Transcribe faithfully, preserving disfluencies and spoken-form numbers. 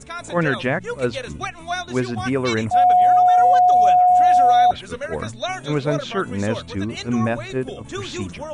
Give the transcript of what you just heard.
Corner Jack Buzz was a dealer in and was uncertain as to the method of procedure.